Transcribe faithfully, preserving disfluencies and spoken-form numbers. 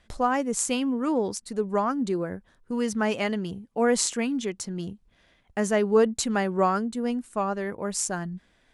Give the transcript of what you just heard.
apply the same rules to the wrongdoer who is my enemy or a stranger to me, as I would to my wrongdoing father or son.